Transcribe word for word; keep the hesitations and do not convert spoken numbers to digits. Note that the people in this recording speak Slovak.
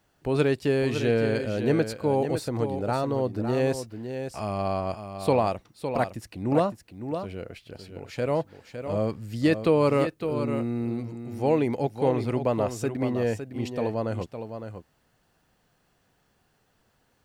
Pozriete, Pozriete že, že Nemecko, Nemecko osem hodín ráno, osem hodín dnes, dnes a, a solár, solár prakticky nula, prakticky nula pretože ešte asi bolo šero. šero. Vietor, vietor m, voľným okom zhruba na sedmine inštalovaného. inštalovaného